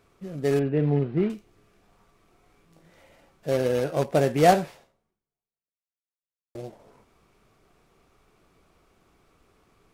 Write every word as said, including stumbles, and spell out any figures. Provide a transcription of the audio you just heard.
del Monzi, eh, opere Biars,